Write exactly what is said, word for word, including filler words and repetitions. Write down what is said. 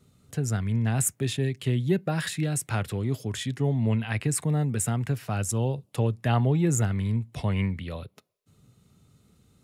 زمین نصب بشه که یه بخشی از پرتوهای خورشید رو منعکس کنن به سمت فضا تا دمای زمین پایین بیاد.